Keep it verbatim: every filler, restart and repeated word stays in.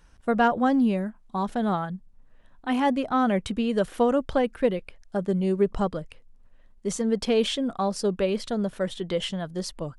For about one year, off and on, I had the honor to be the photoplay critic of the New Republic. This invitation also based on the first edition of this book.